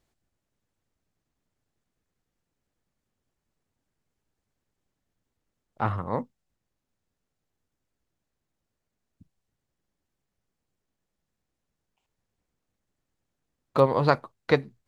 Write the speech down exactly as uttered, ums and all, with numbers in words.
Ajá. Como, o sea, que